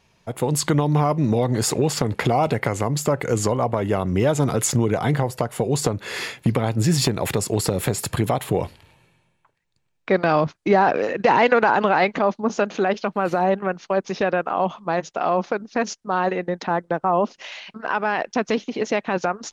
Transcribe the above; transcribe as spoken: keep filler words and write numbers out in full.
wir uns genommen haben. Morgen ist Ostern, klar, der Kar-Samstag soll aber ja mehr sein als nur der Einkaufstag vor Ostern. Wie bereiten Sie sich denn auf das Osterfest privat vor? Genau. Ja, der ein oder andere Einkauf muss dann vielleicht noch mal sein. Man freut sich ja dann auch meist auf ein Festmahl in den Tagen darauf. Aber tatsächlich ist ja Kar-Samstag